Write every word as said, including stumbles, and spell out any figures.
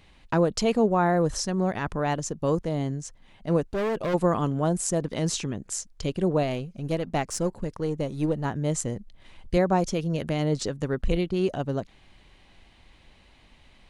I would take a wire with similar apparatus at both ends and would throw it over on one set of instruments, take it away, and get it back so quickly that you would not miss it, thereby taking advantage of the rapidity of electricity.